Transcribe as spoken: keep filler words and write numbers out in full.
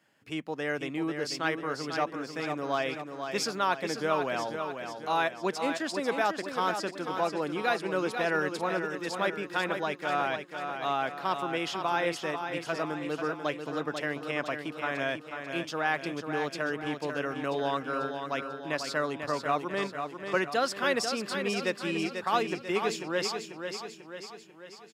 people there. They knew the sniper who was up in the thing, and they're like, this is not going to go well. Uh, what's interesting about the concept of the Bugle, and you guys would know this better, it's one of the, this might be kind of like a, a confirmation bias that because I'm in liber, like the libertarian camp, I keep kind of interacting with military people that are no longer like necessarily pro-government. But it does kind of seem to me that the probably the biggest risk